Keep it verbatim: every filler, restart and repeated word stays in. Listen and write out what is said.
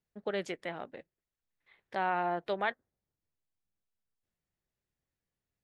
করে যেতে হবে। তা তোমার